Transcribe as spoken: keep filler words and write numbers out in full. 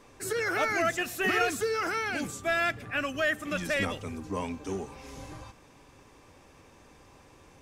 See your hands! Up where I can see Let him! See your hands! Move back and away from the table! You just knocked on the wrong door.